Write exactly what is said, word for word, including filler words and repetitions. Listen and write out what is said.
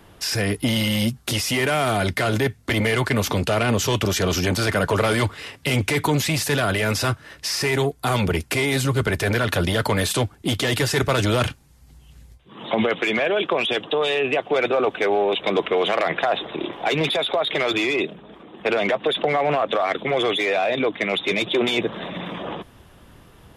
Sí, y quisiera, alcalde, primero que nos contara a nosotros y a los oyentes de Caracol Radio en qué consiste la alianza Cero Hambre. ¿Qué es lo que pretende la alcaldía con esto y qué hay que hacer para ayudar? Hombre, primero el concepto es de acuerdo a lo que vos, con lo que vos arrancaste. Hay muchas cosas que nos dividen, pero venga, pues pongámonos a trabajar como sociedad en lo que nos tiene que unir